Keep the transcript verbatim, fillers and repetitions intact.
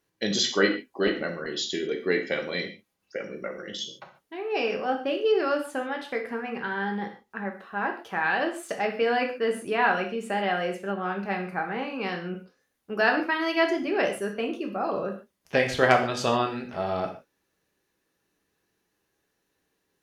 and just great, great memories too, like great family, family memories. All right. Well, thank you both so much for coming on our podcast. I feel like this, yeah, like you said, Ellie, it's been a long time coming, and I'm glad we finally got to do it. So thank you both. Thanks for having us on. Uh,